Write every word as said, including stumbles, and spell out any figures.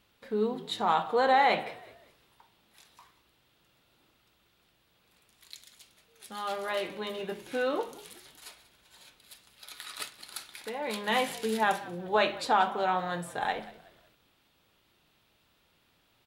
Two chocolate egg. All right, Winnie the Pooh. Very nice. We have white chocolate on one side.